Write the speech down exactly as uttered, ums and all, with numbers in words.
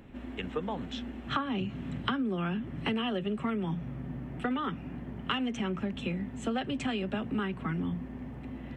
in Vermont. Hi, I'm Laura, and I live in Cornwall, Vermont. I'm the town clerk here, so let me tell you about my Cornwall.